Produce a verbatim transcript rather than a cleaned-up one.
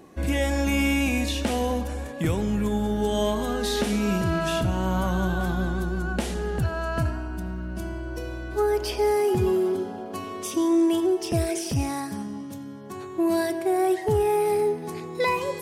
片离愁涌入我心上，我这一清明家乡，我的眼泪